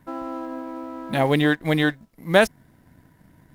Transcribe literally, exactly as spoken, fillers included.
Now, when you're when you're messing